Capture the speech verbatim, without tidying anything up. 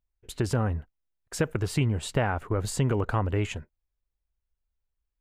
design, except for the senior staff who have a single accommodation.